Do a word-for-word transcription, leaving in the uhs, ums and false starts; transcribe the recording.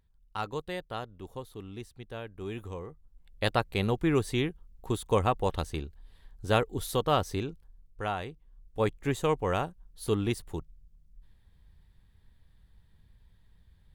আগতে তাত দুশ চল্লিশ মিটাৰ দৈৰ্ঘ্যৰ এটা কেনপি ৰছীৰ খোজ কঢ়া পথ আছিল, যাৰ উচ্চতা আছিল প্ৰায় পঁয়ত্ৰিশৰ পৰা চল্লিশ ফুট।